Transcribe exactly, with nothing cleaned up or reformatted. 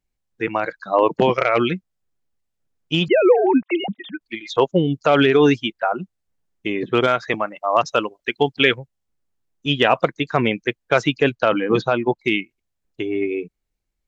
de marcador borrable y ya lo último que se utilizó fue un tablero digital, que eso era, se manejaba hasta lo bastante complejo y ya prácticamente casi que el tablero es algo que, que